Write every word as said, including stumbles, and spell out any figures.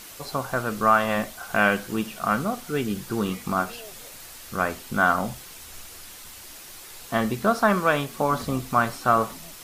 Also have a Briar Heart, which are not really doing much right now. And because I'm reinforcing myself